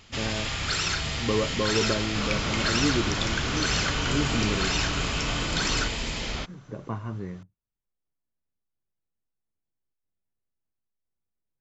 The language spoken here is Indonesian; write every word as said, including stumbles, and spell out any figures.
uh, bawa bawa beban belakangan ini gitu kan, ini, ini sebenarnya nggak paham saya.